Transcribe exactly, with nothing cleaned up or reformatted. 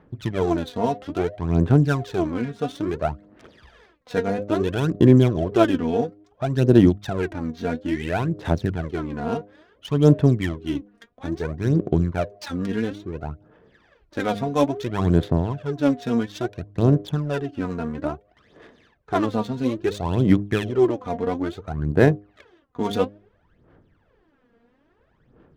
복지병원에서 두 달 동안 현장 체험을 했었습니다. 제가 했던 일은 일명 오다리로 환자들의 욕창을 방지하기 위한 자세 변경이나 소변통 비우기, 관장 등 온갖 잡일을 했습니다. 제가 성과복지병원에서 현장 체험을 시작했던 첫날이 기억납니다. 간호사 선생님께서 육백일 호로 가보라고 해서 갔는데 그곳에